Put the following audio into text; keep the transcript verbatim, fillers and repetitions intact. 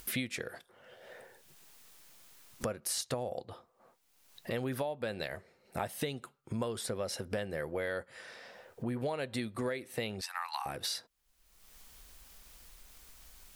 future. But it's stalled. And we've all been there. I think most of us have been there, where we want to do great things in our lives.